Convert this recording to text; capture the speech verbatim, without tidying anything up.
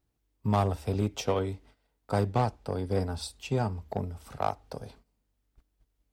Malfeliĉoj kaj batoj venas ĉiam kun fratoj.